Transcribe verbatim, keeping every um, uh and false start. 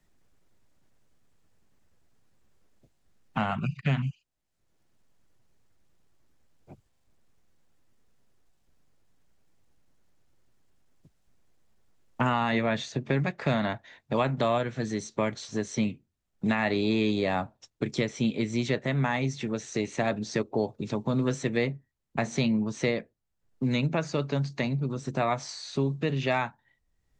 Ah, bacana. Ah, eu acho super bacana. Eu adoro fazer esportes assim na areia, porque assim exige até mais de você, sabe, do seu corpo. Então, quando você vê, assim, você nem passou tanto tempo e você tá lá super já.